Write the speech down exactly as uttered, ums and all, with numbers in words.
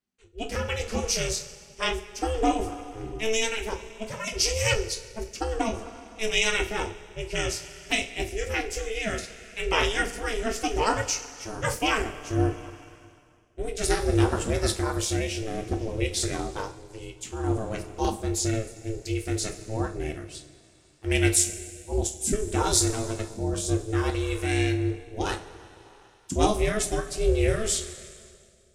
Look how many coaches have turned over in the N F L. Look how many G Ms have turned over in the N F L. Because, hey, if you've had two years and by year three you're still garbage, sure. You're fired. Sure. We just have the numbers. We had this conversation a couple of weeks ago about the turnover with offensive and defensive coordinators. I mean, it's almost two dozen over the course of not even, what, twelve years, thirteen years?